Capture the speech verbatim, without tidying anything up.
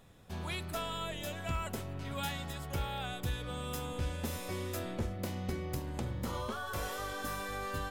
We call you Lord, you are indescribable.